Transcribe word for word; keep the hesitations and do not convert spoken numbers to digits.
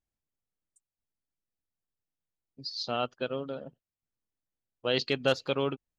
सात करोड़ भाई, इसके दस करोड़